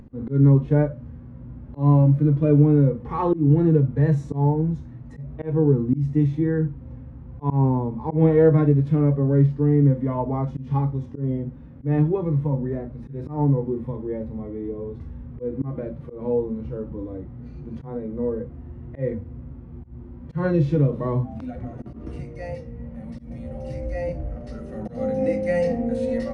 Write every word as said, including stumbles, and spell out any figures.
A good note chat. Um, finna play one of the, probably one of the best songs to ever release this year. Um, I want everybody to turn up and rate stream if y'all watching Chocolate Stream. Man, whoever the fuck reacting to this, I don't know who the fuck reacts to my videos, but it's my bad for the hole in the shirt, but like, I'm trying to ignore it. Hey, turn this shit up, bro. You like my kick game? And when you mean you don't kick game, I put it for a roll to Nick game.